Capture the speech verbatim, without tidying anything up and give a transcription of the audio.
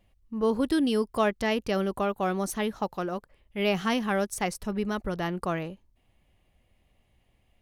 বহুতো নিয়োগকৰ্তাই তেওঁলোকৰ কৰ্মচাৰীসকলক ৰেহাই হাৰত স্বাস্থ্য বীমা প্ৰদান কৰে।